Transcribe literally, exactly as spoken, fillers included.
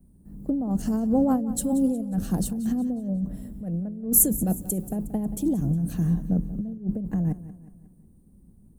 คุณหมอคะเมื่อวานช่วงเย็นนะคะช่วงห้าโมงเหมือนมันรู้สึกแบบเจ็บแป๊บๆที่หลังนะคะแบบไม่รู้เป็นอะไร